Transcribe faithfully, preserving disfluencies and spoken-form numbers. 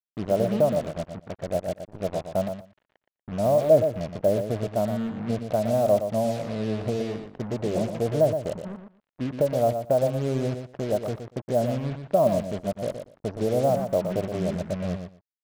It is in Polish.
i zalesione, to znaczy posiadać drzewa stan no leśny. Wydaje się, że tam mieszkania rosną czy budują się w lesie. I ten las wcale nie jest jakoś specjalnie niszczony, to znaczy przez wiele lat to obserwujemy, to nie jest